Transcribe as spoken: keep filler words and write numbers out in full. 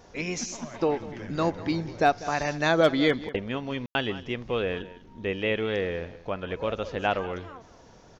Esto no pinta para nada bien. Temió muy mal el tiempo del, del héroe cuando le cortas el árbol.